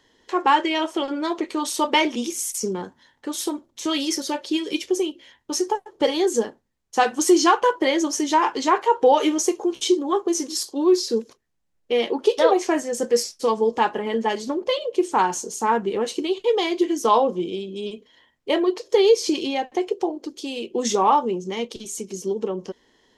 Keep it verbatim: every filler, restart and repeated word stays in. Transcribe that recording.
acabada e ela falando, não, porque eu sou belíssima, porque eu sou, sou isso, eu sou aquilo. E tipo assim, você tá presa, sabe? Você já tá presa, você já, já acabou e você continua com esse discurso. É, o que que Não, vai fazer essa pessoa voltar pra realidade? Não tem o que faça, sabe? Eu acho que nem remédio resolve. E, e é muito triste. E até que ponto que os jovens, né, que se vislumbram